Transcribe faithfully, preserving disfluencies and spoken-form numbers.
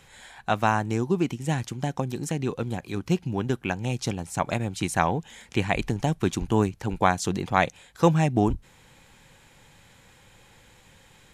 Và nếu quý vị thính giả chúng ta có những giai điệu âm nhạc yêu thích muốn được lắng nghe trên làn sóng ép em chín sáu thì hãy tương tác với chúng tôi thông qua số điện thoại không hai bốn